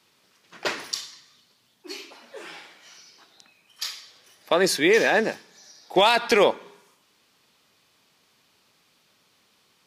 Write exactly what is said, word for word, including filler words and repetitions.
Podem subir, anda. Quatro.